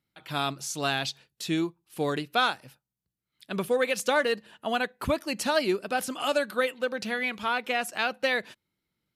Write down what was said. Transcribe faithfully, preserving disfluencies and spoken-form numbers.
com slash two forty-five. And before we get started, I want to quickly tell you about some other great libertarian podcasts out there.